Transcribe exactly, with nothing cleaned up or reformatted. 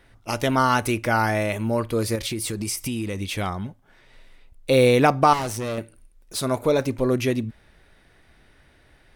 la tematica è molto esercizio di stile, diciamo, e la base sono quella tipologia di